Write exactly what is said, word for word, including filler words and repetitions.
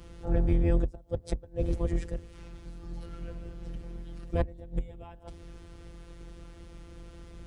अपने बीवियों के साथ अच्छे बनने की कोशिश करें। मैंने जब भी ये बात